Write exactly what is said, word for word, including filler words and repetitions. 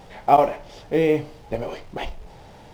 Ahora, eh, ya me voy, bye.